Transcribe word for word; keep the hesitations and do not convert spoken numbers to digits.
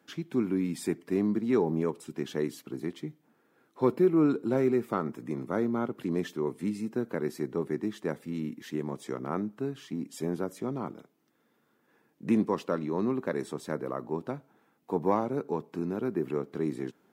sfârșitul lui septembrie o mie opt sute șaisprezece, hotelul La Elefant din Weimar primește o vizită care se dovedește a fi și emoționantă și senzațională. Din poștalionul care sosea de la Gotha, coboară o tânără de vreo treizeci